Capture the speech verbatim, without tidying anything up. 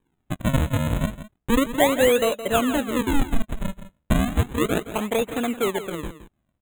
ഈ ഫ്ലൈഡയുടെ രണ്ട് വീഡിയോ സംപ്രേഷണം ചെയ്തിട്ടുണ്ട്.